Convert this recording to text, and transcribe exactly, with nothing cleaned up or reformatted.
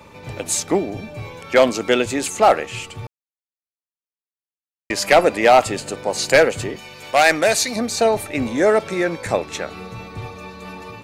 At school, John's abilities flourished. He discovered the artist of posterity by immersing himself in European culture.